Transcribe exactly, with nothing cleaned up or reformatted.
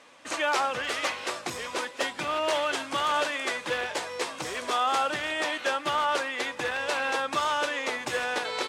شعري وتقول ما اريده ما اريده ما اريده ما اريده